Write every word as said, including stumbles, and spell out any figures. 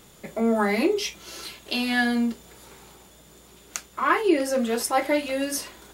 orange, and I use them just like I use